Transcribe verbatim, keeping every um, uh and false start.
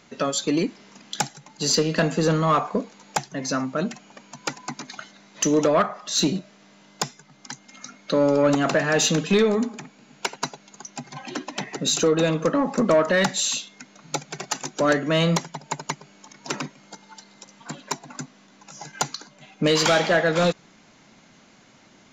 देता हूँ उसके लिए, जिससे कि कंफ्यूजन ना हो आपको। एग्जाम्पल टू डॉट सी, तो यहाँ पे hash include studio input output dot H void main। मैं इस बार क्या कर रहा हूँ,